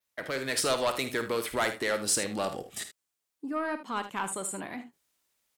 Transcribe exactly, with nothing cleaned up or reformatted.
I play the next level. I think they're both right there on the same level. You're a podcast listener.